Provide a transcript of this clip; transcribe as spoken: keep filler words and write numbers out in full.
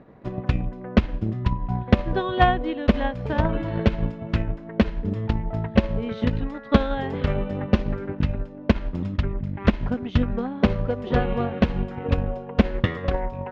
dans la ville glaçable, et je te montrerai comme je mords, comme j'avoue